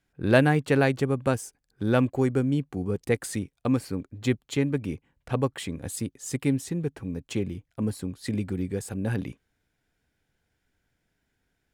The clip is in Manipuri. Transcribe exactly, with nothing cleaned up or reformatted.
ꯂꯅꯥꯏ ꯆꯂꯥꯏꯖꯕ ꯕꯁ, ꯂꯝꯀꯣꯏꯕ ꯃꯤ ꯄꯨꯕ ꯇꯦꯛꯁꯤ, ꯑꯃꯁꯨꯡ ꯖꯤꯞ ꯆꯦꯟꯕꯒꯤ ꯊꯕꯛꯁꯤꯡ ꯑꯁꯤ ꯁꯤꯛꯀꯤꯝ ꯁꯤꯟꯕ ꯊꯨꯡꯅ ꯆꯦꯜꯂꯤ ꯑꯃꯁꯨꯡ ꯁꯤꯂꯤꯒꯨꯔꯤꯒ ꯁꯝꯅꯍꯜꯂꯤ꯫